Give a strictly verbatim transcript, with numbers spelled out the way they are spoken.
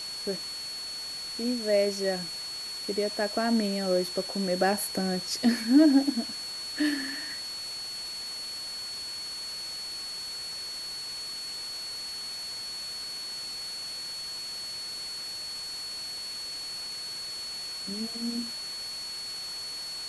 Que inveja. Queria estar com a minha hoje para comer bastante. Hum.